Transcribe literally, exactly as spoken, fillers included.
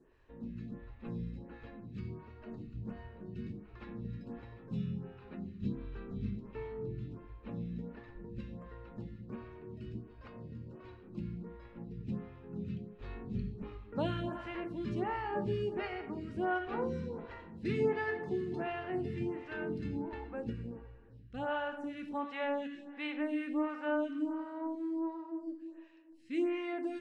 Vivez vos amours, fidèles, couverts et fils de troubadours. Passez les frontières, vivez vos amours, filles de